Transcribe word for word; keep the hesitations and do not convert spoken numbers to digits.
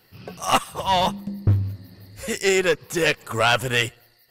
Oh, eat a dick, Gravity.